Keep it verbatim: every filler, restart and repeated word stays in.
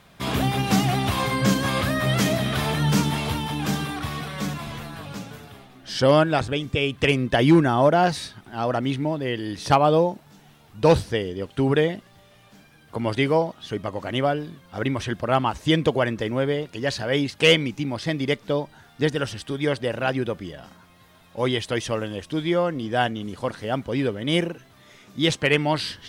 Son las veinte y treinta y una horas ahora mismo del sábado doce de octubre. Como os digo, soy Paco Caníbal. Abrimos el programa ciento cuarenta y nueve, que ya sabéis que emitimos en directo desde los estudios de Radio Utopía. Hoy estoy solo en el estudio, ni Dani ni Jorge han podido venir y esperemos